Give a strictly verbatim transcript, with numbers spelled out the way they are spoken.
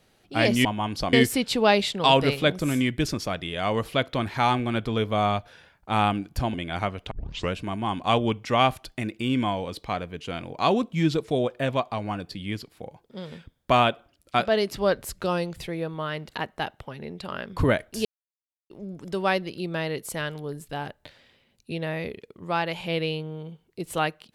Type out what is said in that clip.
Yes. I knew my mum something. The situational I'll things. reflect on a new business idea. I'll reflect on how I'm going to deliver. Um, tell me, I have a time my mum. I would draft an email as part of a journal. I would use it for whatever I wanted to use it for. Mm. But uh, but it's what's going through your mind at that point in time. Correct. Yeah. The way that you made it sound was that, you know, write a heading. It's like